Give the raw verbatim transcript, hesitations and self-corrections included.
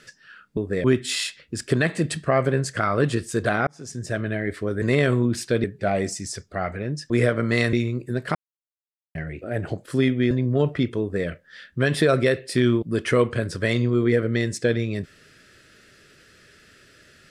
there, which is connected to Providence College. It's the diocesan seminary for the Nair who studied Diocese of Providence. We have a man being in the college. And hopefully we'll need more people there. Eventually I'll get to Latrobe, Pennsylvania, where we have a man studying in